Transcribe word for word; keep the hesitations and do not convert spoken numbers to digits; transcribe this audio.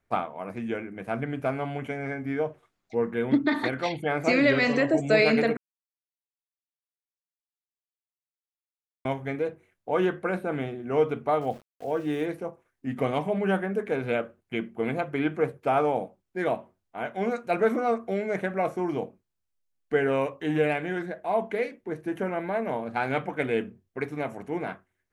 Ahora sí, yo me estás limitando mucho en ese sentido, porque un, ser confianza, yo Simplemente te conozco estoy mucha gente, interpretando. conozco gente, oye, préstame, y luego te pago, oye, esto, y conozco mucha gente que, se, que comienza a pedir prestado, digo, a- un- tal vez una- un ejemplo absurdo, pero y el amigo dice, ah, ok, pues te echo la mano, o sea, no es porque le preste una fortuna,